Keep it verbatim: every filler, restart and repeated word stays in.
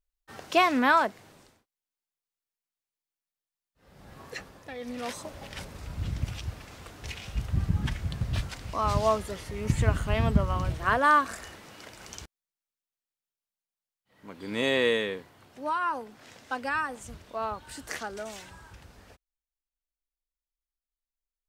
כן, מאוד. אני לא יכול. וואו, וואו, זה סיוט של החיים הדבר הזה. הלך. מגניב. וואו, פגז. וואו, פשוט חלום.